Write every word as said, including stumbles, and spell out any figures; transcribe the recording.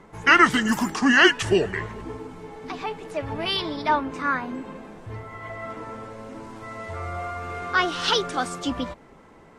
Anything you could create for me. I hope it's a really long time. I hate our stupid